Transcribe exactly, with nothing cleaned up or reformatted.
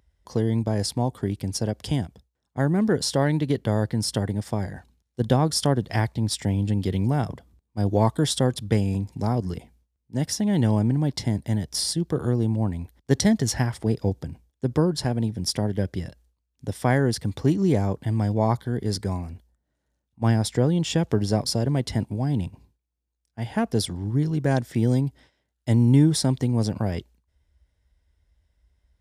clearing by a small creek and set up camp. I remember it starting to get dark and starting a fire. The dogs started acting strange and getting loud. My walker starts baying loudly. Next thing I know, I'm in my tent and it's super early morning. The tent is halfway open. The birds haven't even started up yet. The fire is completely out and my walker is gone. My Australian Shepherd is outside of my tent whining. I had this really bad feeling and knew something wasn't right.